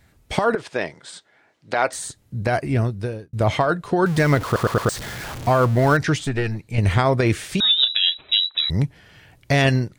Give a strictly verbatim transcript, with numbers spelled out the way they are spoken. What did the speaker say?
part of things. That's that, you know, the, the hardcore Democrats are more interested in, in how they feel and